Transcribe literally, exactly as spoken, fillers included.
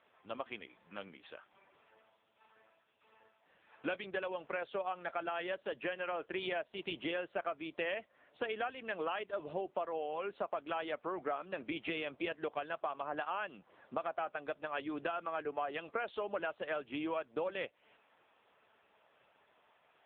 na makinig ng misa. Labing dalawang preso ang nakalaya sa General Trias City Jail sa Cavite sa ilalim ng Light of Hope Parole sa paglaya program ng B J M P at lokal na pamahalaan. Makatatanggap ng ayuda ang mga lumayang preso mula sa L G U at Dole.